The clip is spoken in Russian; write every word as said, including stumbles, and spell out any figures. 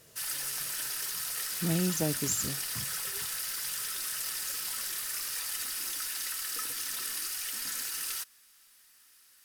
Мои записи.